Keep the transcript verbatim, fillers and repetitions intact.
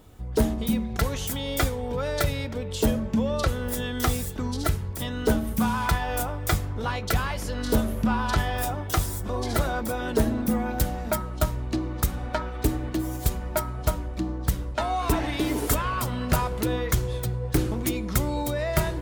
You push me away, but you're pulling me through in the fire, like ice in the fire, but we're burning bright. Oh, we found our place, we grew in